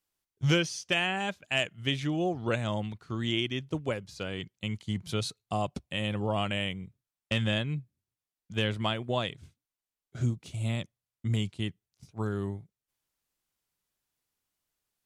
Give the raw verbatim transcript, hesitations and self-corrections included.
The staff at Visual Realm created the website and keeps us up and running. And then there's my wife, who can't make it through